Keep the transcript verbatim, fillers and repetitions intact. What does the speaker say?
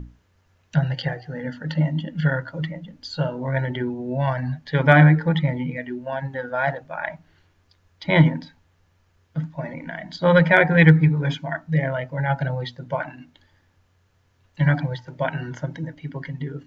on the calculator for tangent, for a cotangent. So we're going to do one, to evaluate cotangent, you got to do one divided by tangent of zero point eight nine. So the calculator people are smart. They're like, we're not going to waste the button. They're not going to waste the button on something that people can do